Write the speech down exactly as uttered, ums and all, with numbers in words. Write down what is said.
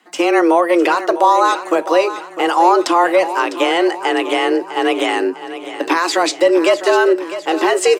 Tanner Morgan got the ball out quickly and on target again and again and again. The pass rush didn't get to him, and Penn State